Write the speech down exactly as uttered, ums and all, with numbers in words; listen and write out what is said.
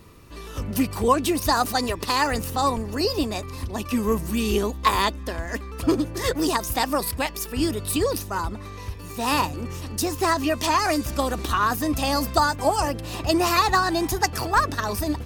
Record yourself on your parents' phone reading it like you're a real actor. We have several scripts for you to choose from. Then, just have your parents go to paws and tails dot org and head on into the clubhouse and